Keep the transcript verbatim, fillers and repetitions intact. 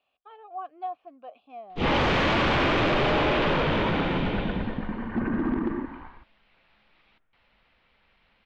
I don't want nothing but him.